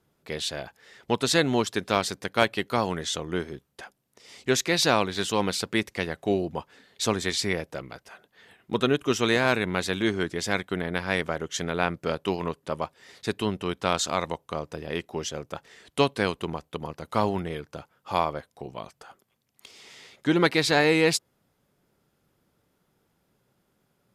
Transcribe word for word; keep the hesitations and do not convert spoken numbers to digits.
kesää, mutta sen muistin taas, että kaikki kaunis on lyhyttä. Jos kesä olisi Suomessa pitkä ja kuuma, se olisi sietämätön. Mutta nyt kun se oli äärimmäisen lyhyt ja särkyneenä häivähdyksenä lämpöä tuhnuttava, se tuntui taas arvokkaalta ja ikuiselta, toteutumattomalta, kauniilta haavekuvalta. Kylmä kesä ei estä